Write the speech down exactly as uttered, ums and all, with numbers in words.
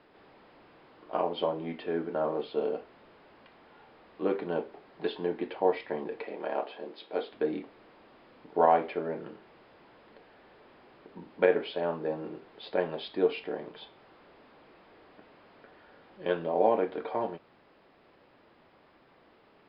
I was on YouTube and I was uh, looking up this new guitar string that came out, and it's supposed to be brighter and better sound than stainless steel strings. And a lot of the comments